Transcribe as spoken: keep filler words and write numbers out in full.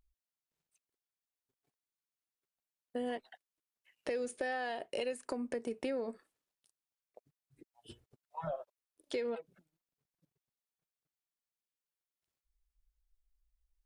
Ah, ¿te gusta? ¿Eres competitivo? Qué bueno.